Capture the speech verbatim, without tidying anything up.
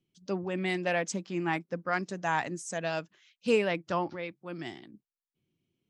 the women that are taking like the brunt of that instead of, hey, like, don't rape women.